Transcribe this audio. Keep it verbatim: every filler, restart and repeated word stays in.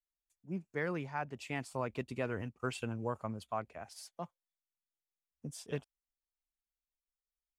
we've barely had the chance to like get together in person and work on this podcast. So it's, it's,